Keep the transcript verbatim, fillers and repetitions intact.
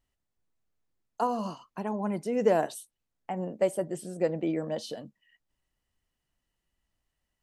oh, I don't want to do this. And they said, this is going to be your mission.